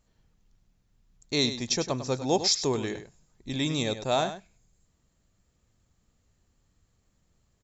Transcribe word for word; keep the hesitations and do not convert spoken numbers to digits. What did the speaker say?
Эй, ты чё там заглох, что ли? Или нет, а?